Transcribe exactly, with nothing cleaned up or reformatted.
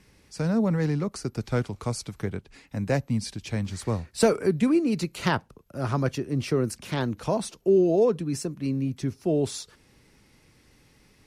So no one really looks at the total cost of credit, and that needs to change as well. So uh, do we need to cap uh, how much insurance can cost, or do we simply need to force